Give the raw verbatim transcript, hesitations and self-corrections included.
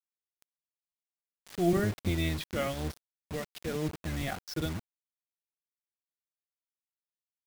Four teenage girls were killed in the accident.